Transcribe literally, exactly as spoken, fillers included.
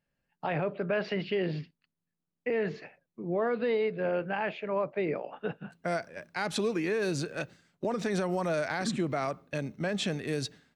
I hope the message is is worthy the national appeal. uh, absolutely is. Uh, one of the things I want to ask you about and mention is